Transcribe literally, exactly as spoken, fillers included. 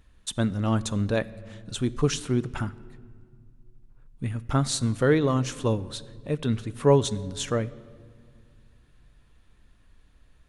Spent the night on deck as we pushed through the pack. We have passed some very large floes, evidently frozen in the strait.